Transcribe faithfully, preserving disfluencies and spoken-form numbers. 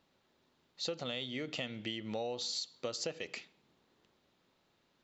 Certainly, you can be more specific.